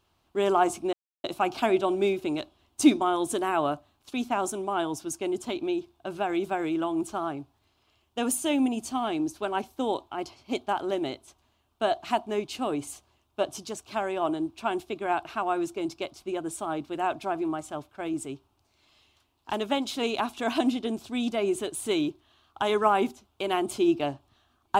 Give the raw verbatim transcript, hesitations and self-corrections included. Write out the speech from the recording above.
realising that if I carried on moving at two miles an hour, three thousand miles was going to take me a very, very long time. There were so many times when I thought I'd hit that limit, but had no choice but to just carry on and try and figure out how I was going to get to the other side without driving myself crazy. And eventually, after one hundred and three days at sea, I arrived in Antigua. I